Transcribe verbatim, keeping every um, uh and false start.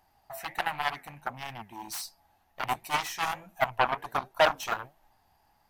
African American communities, education and political culture